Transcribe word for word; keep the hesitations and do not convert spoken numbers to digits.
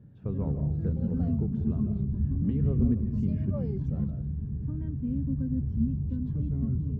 Versorgungszentrum Cuxland, mehrere medizinische Dienstleister.